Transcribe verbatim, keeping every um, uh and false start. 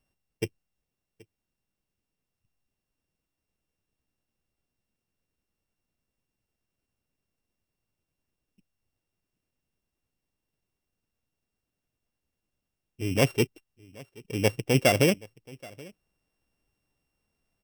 بس بس كنت على كده.